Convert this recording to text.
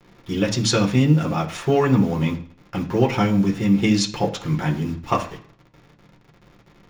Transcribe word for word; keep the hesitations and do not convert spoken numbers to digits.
He let himself in about four in the morning and brought home with him his pot companion, Puffy.